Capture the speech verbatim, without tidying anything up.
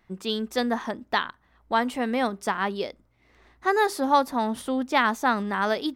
眼睛真的很大，完全没有眨眼。他那时候从书架上拿了一